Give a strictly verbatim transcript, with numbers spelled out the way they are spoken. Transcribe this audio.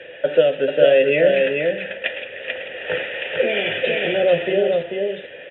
That's off the side here. Metal fuse.